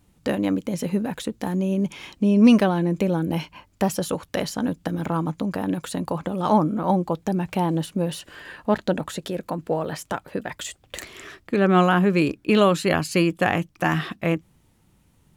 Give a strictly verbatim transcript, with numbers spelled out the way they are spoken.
käyttöön ja miten se hyväksytään, niin, niin minkälainen tilanne tässä suhteessa nyt tämän Raamatun käännöksen kohdalla on? Onko tämä käännös myös ortodoksikirkon puolesta hyväksytty? Kyllä me ollaan hyvin iloisia siitä, että, että